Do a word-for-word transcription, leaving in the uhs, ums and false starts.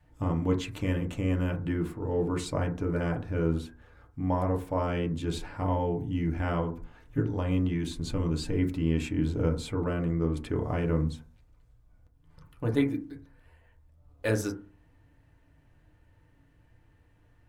um, what you can and cannot do for oversight to that has modified just how you have your land use and some of the safety issues uh, surrounding those two items. Well, I think as a